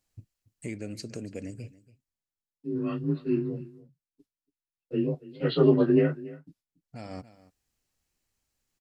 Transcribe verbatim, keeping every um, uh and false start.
एकदम से तो नहीं बनेगा। सही है, ऐसा तो बढ़िया। हाँ